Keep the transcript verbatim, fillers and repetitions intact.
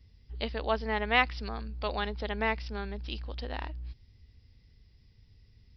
if it wasn't at a maximum, but when it's at a maximum, it's equal to that.